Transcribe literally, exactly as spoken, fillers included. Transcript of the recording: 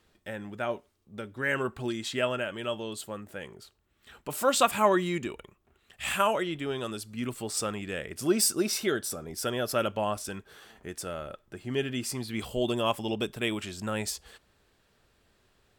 and without the grammar police yelling at me and all those fun things. But first off, how are you doing? How are you doing on this beautiful sunny day? It's at least at least here it's sunny. Sunny outside of Boston. It's uh the humidity seems to be holding off a little bit today, which is nice.